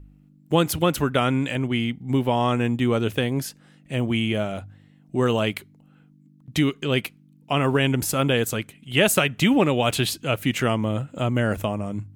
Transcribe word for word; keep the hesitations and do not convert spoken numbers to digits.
once once we're done and we move on and do other things, and we uh, we're like do like on a random Sunday, it's like, yes, I do want to watch a, a Futurama uh, marathon on